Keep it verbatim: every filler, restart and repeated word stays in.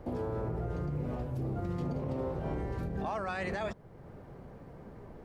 All righty, that was